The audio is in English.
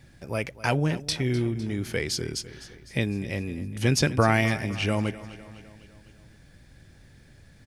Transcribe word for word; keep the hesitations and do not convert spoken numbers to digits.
Like, I went to New Faces, and, and Vincent Bryant and Joe Mc